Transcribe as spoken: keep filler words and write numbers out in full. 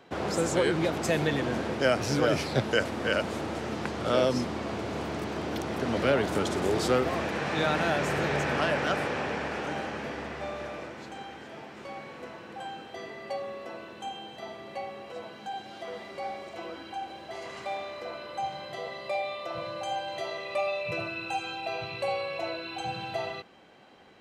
So this is what you can get for ten million, isn't it? Yeah. This is what yeah. You... yeah. yeah. Um, get my bearing first of all. So. Yeah, I know. That's the thing, isn't it? High enough.